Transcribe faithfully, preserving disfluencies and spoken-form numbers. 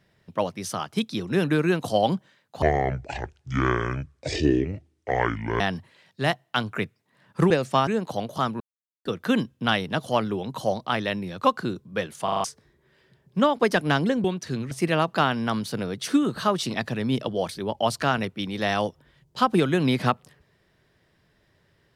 ประวัติศาสตร์ที่เกี่ยวเนื่องด้วยเรื่องของความขัดแย้งของไอร์แลนด์และอังกฤษรูเบลฟาสต์เรื่องของความรุนแรงเกิดขึ้นในนครหลวงของไอร์แลนด์เหนือก็คือเบลฟาสต์นอกไปจากหนังเรื่องรวมถึงที่ได้รับการนำเสนอชื่อเข้าชิง Academy Awards หรือว่าออสการ์ในปีนี้แล้วภาพยนตร์เรื่องนี้ครับ